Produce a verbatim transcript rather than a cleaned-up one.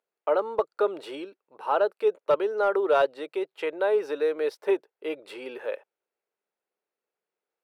अडंबक्कम झील भारत के तमिलनाडु राज्य के चेन्नई जिले में स्थित एक झील है।